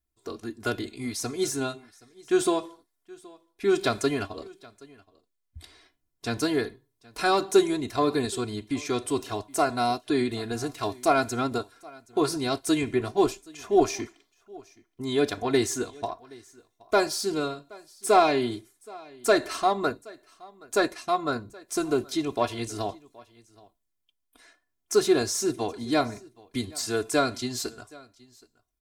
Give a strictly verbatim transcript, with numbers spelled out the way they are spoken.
的的的领域。什么意思呢？就是说，就是说，譬如讲增援好了，讲增援好了，讲增援，他要增援你，他会跟你说你必须要做挑战啊，对于你的人生挑战啊，怎么样的，或者是你要增援别人，或许或许你也有讲过类似的话，但是呢，在在他们在他们真的进入保险业之后，这些人是否一样秉持了这样的精神呢？